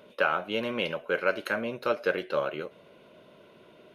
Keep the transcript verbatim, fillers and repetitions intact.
viene meno quel radicamento al territorio